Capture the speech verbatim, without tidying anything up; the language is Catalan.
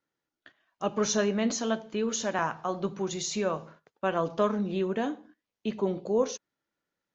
El procediment selectiu serà el d'oposició per al torn lliure i concurs